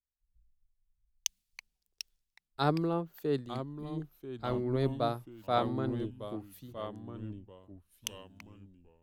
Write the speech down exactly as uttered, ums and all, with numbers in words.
Amlan feli i awlwɛ̃ ba famani kofi.